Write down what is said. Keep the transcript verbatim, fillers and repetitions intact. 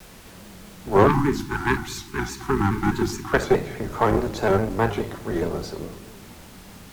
One is perhaps best remembered as the critic who coined the term magic realism.